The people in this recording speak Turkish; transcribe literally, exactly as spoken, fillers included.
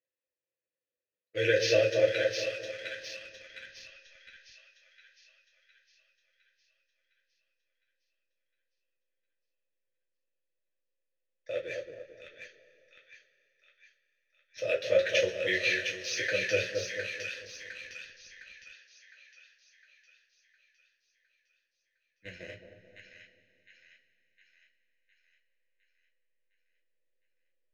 Öyle saat arka saat arka saat arka saat arka saat arka saat arka saat arka saat arka saat Tabii, tabii, tabii, tabii. Saat farkı çok büyük, çok sıkıntı, sıkıntı, sıkıntı, sıkıntı, sıkıntı, sıkıntı, sıkıntı. Hı hı. Hı hı.